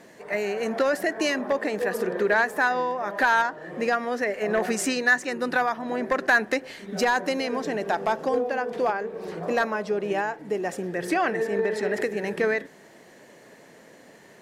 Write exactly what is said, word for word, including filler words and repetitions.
Eh, en todo este tiempo que Infraestructura ha estado acá, digamos, eh, en oficina haciendo un trabajo muy importante, ya tenemos en etapa contractual la mayoría de las inversiones, inversiones que tienen que ver